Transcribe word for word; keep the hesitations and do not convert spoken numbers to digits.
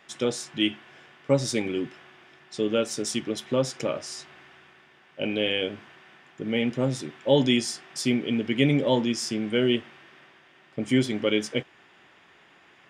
does the processing loop. So that's a C plus plus class, and uh, the main processing. All these seem in the beginning. All these seem very confusing, but it's